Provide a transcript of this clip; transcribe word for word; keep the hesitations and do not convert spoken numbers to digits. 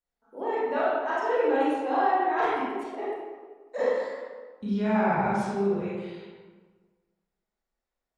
Look, no, I told you money's fun, right?